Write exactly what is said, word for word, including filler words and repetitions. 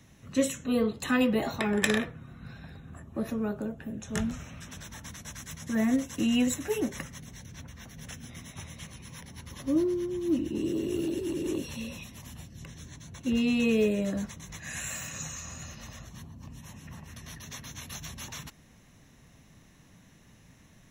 Just be a tiny bit harder with a regular pencil. Then you use the pink. Ooh, yeah. Yeah.